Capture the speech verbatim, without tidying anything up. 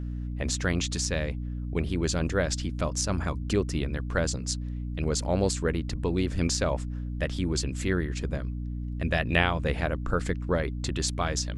And strange to say, when he was undressed, he felt somehow guilty in their presence and was almost ready to believe himself that he was inferior to them, and that now they had a perfect right to despise him.